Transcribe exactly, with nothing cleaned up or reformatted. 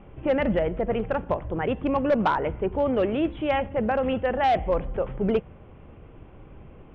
emergente per il trasporto marittimo globale, secondo l'I C S Barometer Report pubblicato